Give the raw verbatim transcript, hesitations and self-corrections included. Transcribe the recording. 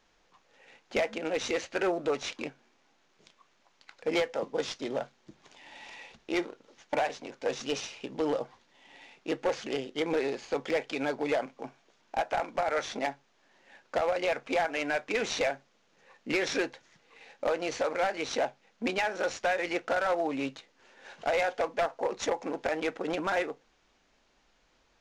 Тятина сестра у дочки. Лето гостила. И в праздник-то здесь и было. И после, и мы сопляки на гулянку. А там барышня, кавалер пьяный напился, лежит. Они собрались, а меня заставили караулить. А я тогда чокнуто не понимаю.